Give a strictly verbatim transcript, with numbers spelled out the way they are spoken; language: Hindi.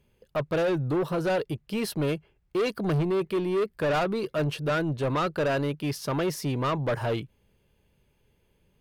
अप्रैल दो हजार इक्कीस में एक महीने के लिए करावी अंशदान जमा कराने की समय सीमा बढ़ाई।